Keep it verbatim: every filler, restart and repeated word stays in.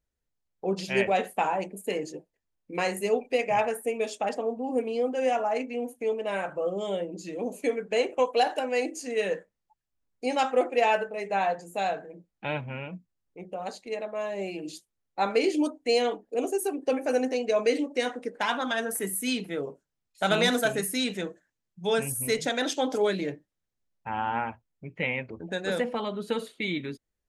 Ou desliga o é. Wi-Fi, que seja. Mas eu pegava assim, meus pais estavam dormindo, eu ia lá e via um filme na Band, um filme bem completamente inapropriado para a idade, sabe? Uhum. Então, acho que era mais... Ao mesmo tempo... Eu não sei se eu estou me fazendo entender. Ao mesmo tempo que estava mais acessível, estava menos sim. acessível, você uhum. tinha menos controle. Ah, entendo. Entendeu? Você falou dos seus filhos.